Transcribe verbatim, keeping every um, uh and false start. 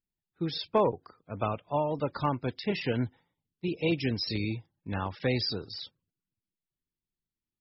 who spoke about all the competition the agency now faces.